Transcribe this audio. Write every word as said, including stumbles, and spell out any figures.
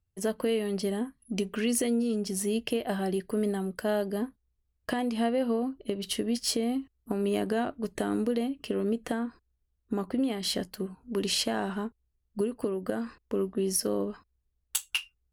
za kweyongyera degrees enyingi zihike ahari ikumi na mukaaga kandi habeho ebicu bikye omuyaga gutambure kilomita makumi ashatu buri shaaha guri kuruga burugwizooba.